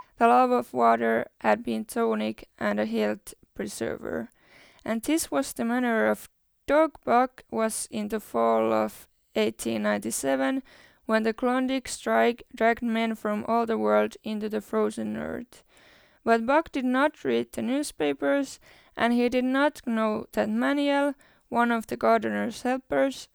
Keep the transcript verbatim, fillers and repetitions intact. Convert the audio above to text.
The love of water had been tonic and a health preserver, and this was the manner of Doug Buck was in the fall of eighteen ninety-seven, when the Klondike strike dragged men from all the world into the frozen earth. But Buck did not read the newspapers, and he did not know that Maniel, one of the gardener's helpers,